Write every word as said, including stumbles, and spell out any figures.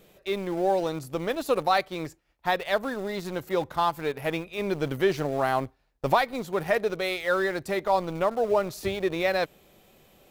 in New Orleans, the Minnesota Vikings had every reason to feel confident heading into the divisional round. The Vikings would head to the Bay Area to take on the number one seed in the N F L.